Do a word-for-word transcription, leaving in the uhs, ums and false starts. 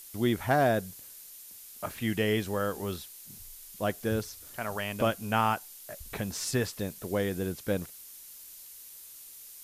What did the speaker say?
we've had a few days where it was like this. Kind of random. But not consistent the way that it's been